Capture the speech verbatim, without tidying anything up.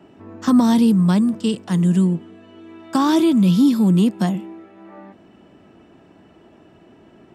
हमारे मन के अनुरूप कार्य नहीं होने पर